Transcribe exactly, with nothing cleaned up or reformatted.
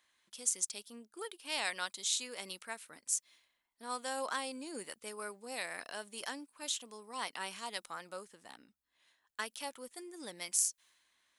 Kiss is taking good care not to shew any preference, and although I knew that they were aware of the unquestionable right I had upon both of them, I kept within the limits